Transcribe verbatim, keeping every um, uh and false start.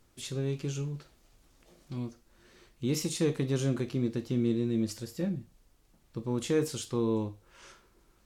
в человеке живут. Вот. Если человек одержим какими-то теми или иными страстями, то получается, что